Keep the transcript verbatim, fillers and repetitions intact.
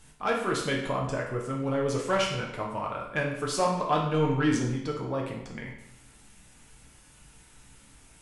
I first made contact with him when I was a freshman at Calvada, and for some unknown reason he took a liking to me.